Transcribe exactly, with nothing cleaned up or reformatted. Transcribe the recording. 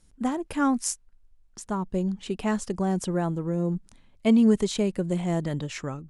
That accounts—" Stopping, she cast a glance around the room, ending with a shake of the head and a shrug.